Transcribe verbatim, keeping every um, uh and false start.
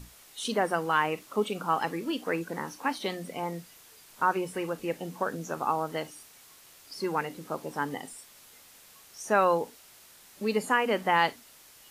she does a live coaching call every week where you can ask questions. And obviously with the importance of all of this, Sue wanted to focus on this. So we decided that